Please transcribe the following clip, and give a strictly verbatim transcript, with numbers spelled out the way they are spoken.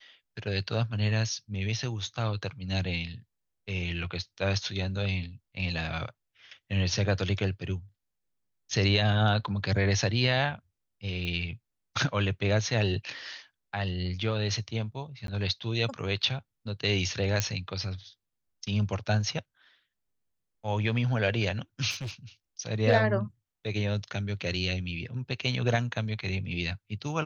Pero de todas maneras me hubiese gustado terminar el, eh, lo que estaba estudiando en, en la Universidad Católica del Perú. Sería como que regresaría eh, o le pegase al, al yo de ese tiempo, diciéndole estudia, aprovecha, no te distraigas en cosas sin importancia, o yo mismo lo haría, ¿no? Sería Claro. un pequeño cambio que haría en mi vida, un pequeño gran cambio que haría en mi vida. ¿Y tú